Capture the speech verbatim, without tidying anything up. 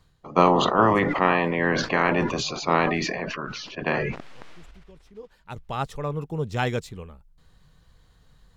Those early pioneers guided the society's efforts today. আর পা ছড়ানোর কোনো জায়গা ছিল না।